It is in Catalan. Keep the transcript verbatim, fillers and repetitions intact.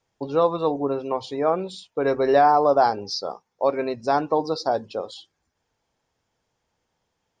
Els joves algunes nocions per a ballar la dansa, organitzant els assajos.